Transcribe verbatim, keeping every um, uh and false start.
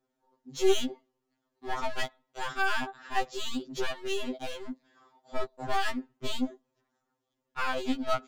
Jin, Muhammad Taha, Haji Jamil, and Ho Kwon Ping. Are you not